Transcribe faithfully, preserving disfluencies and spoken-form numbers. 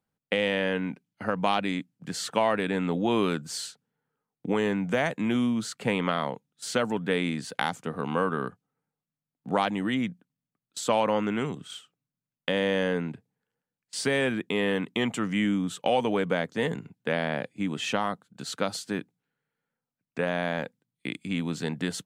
and her body discarded in the woods. When that news came out several days after her murder, Rodney Reed saw it on the news and said in interviews all the way back then that he was shocked, disgusted, that he was in dis-